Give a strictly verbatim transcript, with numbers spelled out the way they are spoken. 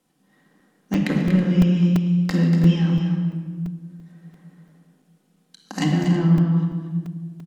like a really good meal. I don't know